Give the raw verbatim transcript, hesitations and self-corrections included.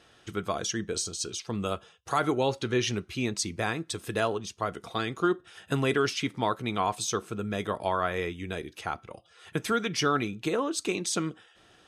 of advisory businesses, from the private wealth division of P N C Bank to Fidelity's private client group, and later as chief marketing officer for the mega R I A United Capital. And through the journey, Gail has gained some